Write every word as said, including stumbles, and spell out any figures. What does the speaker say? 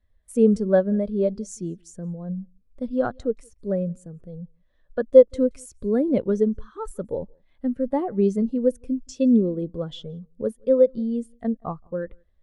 seemed to Levin that he had deceived someone, that he ought to explain something, but that to explain it was impossible, and for that reason he was continually blushing, was ill at ease and awkward,